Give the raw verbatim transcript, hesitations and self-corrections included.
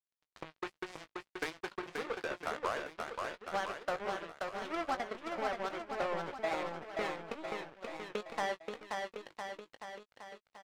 at that time, right? Well, so, so we were one of the people I wanted to go and, and because, because, because, because, because,